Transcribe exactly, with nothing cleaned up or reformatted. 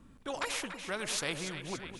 No, I should rather say he wouldn't.